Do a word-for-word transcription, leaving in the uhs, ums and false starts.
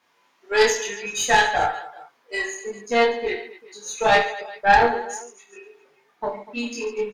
Rest Reshata is intended to strike a balance between competing